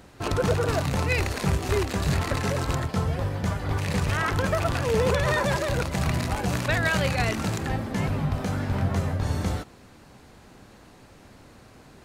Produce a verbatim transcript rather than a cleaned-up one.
They're really good.